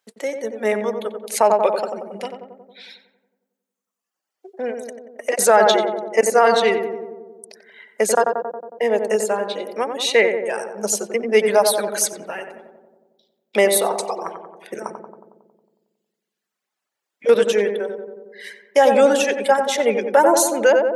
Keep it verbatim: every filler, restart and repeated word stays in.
Evdeydim, memurdum Sağlık Bakanlığı'nda. Hıı, eczacıyım, eczacıydım. Ecza evet, eczacıydım ama şey, yani, nasıl diyeyim, regülasyon kısmındaydım. Mevzuat falan filan. Yorucuydu. Ya, yorucu yani, şöyle, ben aslında